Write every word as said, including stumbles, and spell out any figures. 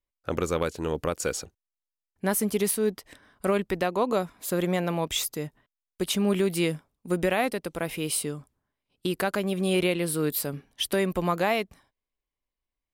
образовательного процесса. Нас интересует роль педагога в современном обществе, почему люди выбирают эту профессию и как они в ней реализуются, что им помогает